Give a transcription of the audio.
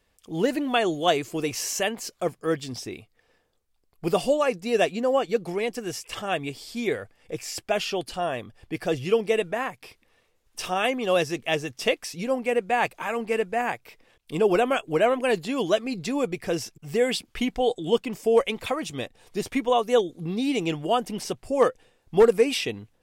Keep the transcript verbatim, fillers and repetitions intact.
living my life with a sense of urgency, with the whole idea that, you know what, you're granted this time, you're here, it's special time because you don't get it back. Time, you know, as it as it ticks, you don't get it back. I don't get it back. You know, whatever, whatever I'm going to do, let me do it because there's people looking for encouragement. There's people out there needing and wanting support, motivation.